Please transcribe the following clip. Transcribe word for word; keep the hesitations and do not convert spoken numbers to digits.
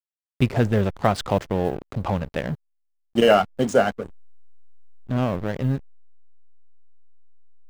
because there's a cross-cultural component there. Yeah, exactly. Oh, right. And